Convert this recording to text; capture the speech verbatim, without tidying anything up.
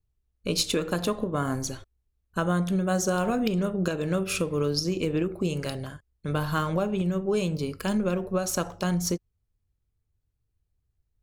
Ekicweka ky'okubanza, abantu nibazaarwa baine obugabe n'obushoborozi ebirikwingana, nibahangwa baine obwengye kandi barikubaasa kutandisa